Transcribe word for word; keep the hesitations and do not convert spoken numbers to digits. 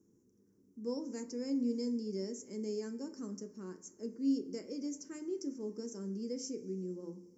Both veteran union leaders and their younger counterparts agreed that it is timely to focus on leadership renewal.